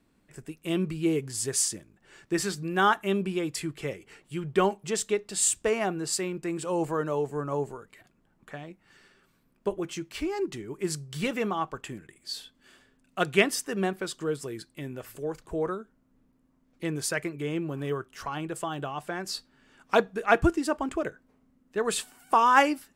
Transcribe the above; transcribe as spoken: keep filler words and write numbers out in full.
that the N B A exists in. This is not N B A two K. You don't just get to spam the same things over and over and over again, okay? But what you can do is give him opportunities. Against the Memphis Grizzlies in the fourth quarter, in the second game when they were trying to find offense, I, I put these up on Twitter. There was five